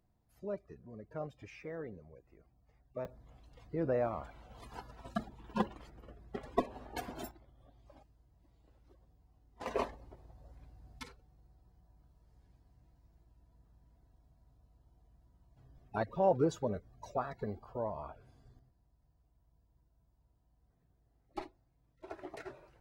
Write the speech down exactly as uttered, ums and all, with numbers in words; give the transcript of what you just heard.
conflicted when it comes to sharing them with you, but here they are. I call this one a clack and craw.